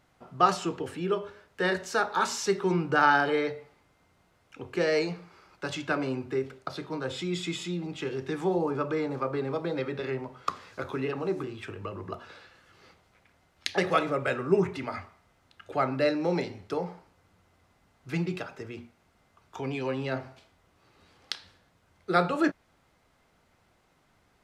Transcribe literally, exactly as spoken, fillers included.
basso profilo, terza assecondare, ok? Tacitamente, assecondare, sì sì sì, vincerete voi, va bene, va bene, va bene, vedremo, raccoglieremo le briciole, bla bla bla. E qua arriva il bello, l'ultima, quando è il momento, vendicatevi, con ironia. Laddove